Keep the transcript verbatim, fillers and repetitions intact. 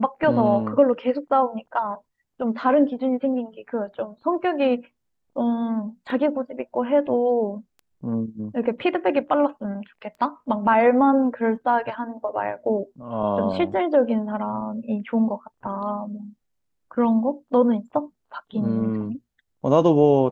맡겨서 음, 그걸로 계속 싸우니까 좀 다른 기준이 생긴 게 그 좀 성격이 좀 자기 고집 있고 해도 음, 이렇게 피드백이 빨랐으면 좋겠다? 막 말만 그럴싸하게 하는 거 말고 좀 어, 실질적인 사람이 좋은 것 같다. 뭐 그런 거? 너는 있어? 바뀐 음, 점이? 어, 나도 뭐